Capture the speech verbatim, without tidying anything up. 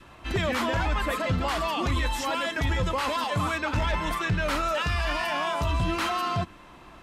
Pill, you never take a loss when you're trying to be the boss. And when the rivals in the hood